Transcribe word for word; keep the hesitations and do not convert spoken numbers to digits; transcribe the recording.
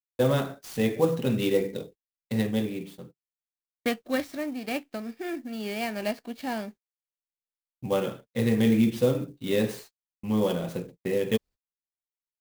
Se llama Secuestro en Directo. Es de Mel Gibson. Secuestro en Directo. Ni idea, no la he escuchado. Bueno, es de Mel Gibson y es muy buena. O sea, te, te